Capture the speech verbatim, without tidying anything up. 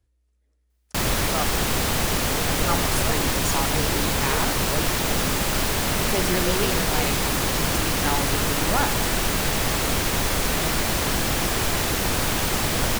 almost like it's all that you have, because you're living your life to know what you want.